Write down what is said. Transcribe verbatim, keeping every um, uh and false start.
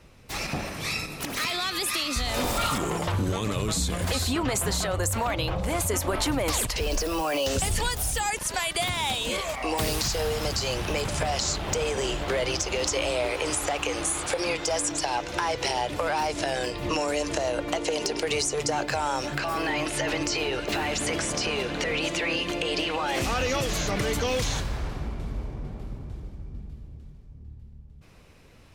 I love the station. Pure one oh six. If you missed the show this morning, this is what you missed. Phantom Mornings. It's what starts my day. Morning show imaging made fresh, daily, ready to go to air in seconds from your desktop, iPad, or iPhone. More info at phantom producer dot com. Call nine seven two, five six two, three three eight one. Adios, amigos.